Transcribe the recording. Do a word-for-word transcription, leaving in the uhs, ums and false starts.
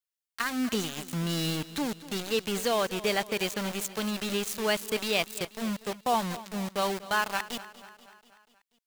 Anglismi. Tutti gli episodi della serie sono disponibili su sbs punto com punto au barra